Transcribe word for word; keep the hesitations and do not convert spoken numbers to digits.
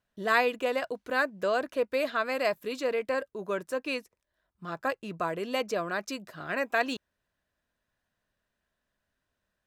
Light गेले उपरांत दर खेपे हांवें रेफ्रिजरेटर उगडचकीच म्हाका इबाडिल्ल्या जेवणाची घाण येताली.